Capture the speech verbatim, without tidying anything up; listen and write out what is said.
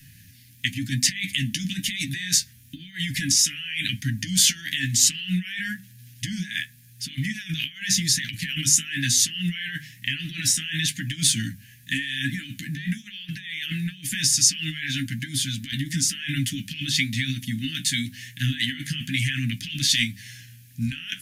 If you can take and duplicate this, or you can sign a producer and songwriter, do that. So if you have the artist, you say, okay, I'm going to sign this songwriter, and I'm going to sign this producer. And, you know, they do it all day. I'm no offense to songwriters and producers, but you can sign them to a publishing deal if you want to, and let your company handle the publishing. Not